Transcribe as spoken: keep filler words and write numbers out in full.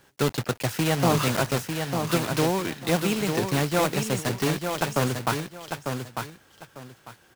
då typ på ett café någonting, att jag, då, då, jag vill inte, utan jag gör det, jag säger såhär, du, klappa dem lite back, klappa dem lite back.